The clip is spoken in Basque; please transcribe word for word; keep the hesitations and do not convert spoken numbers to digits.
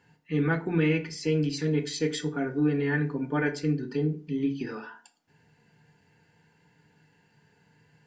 Emakumeek zein gizonek sexu jarduerean konporatzen duten likidoa.